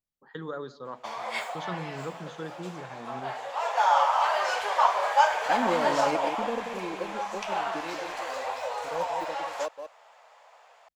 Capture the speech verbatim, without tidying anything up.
وحلو أوي الصراحة يعني، خصوصًا إن رُكن سوري فيه اللي هيعملوه. أيوه والله، يبقى في برضه over overgrade حاجات كده